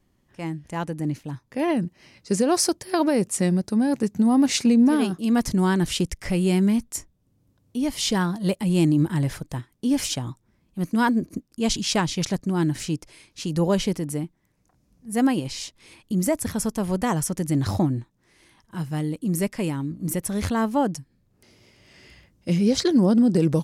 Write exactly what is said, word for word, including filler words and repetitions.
כן, תיארת את זה נפלא. כן, שזה לא סותר בעצם, את אומרת, זה תנועה משלימה. תראי, אם התנועה הנפשית קיימת, אי אפשר לעיין עם א' אותה. אי אפשר. אם התנועה, יש אישה שיש לה תנועה נפשית, שהיא דורשת את זה, זה מה יש. עם זה צריך לעשות עבודה, לעשות את זה נכון. אבל אם זה קיים, עם זה צריך לעבוד. יש לנו עוד מודל